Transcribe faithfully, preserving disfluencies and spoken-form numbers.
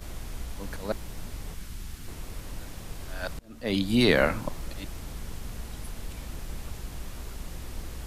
will collect that in a year.